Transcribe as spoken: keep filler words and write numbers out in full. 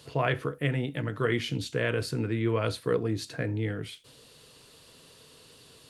apply for any immigration status into the U S for at least ten years.